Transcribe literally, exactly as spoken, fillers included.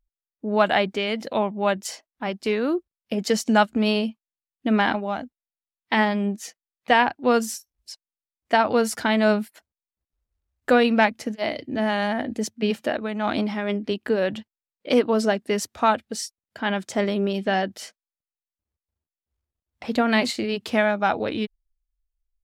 what I did or what I do. It just loved me no matter what. And that was that was kind of going back to the uh, this belief that we're not inherently good. It was like this part was kind of telling me that I don't actually care about what you